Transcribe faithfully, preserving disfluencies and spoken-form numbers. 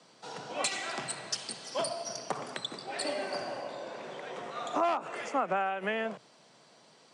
Oh, it's not bad, man.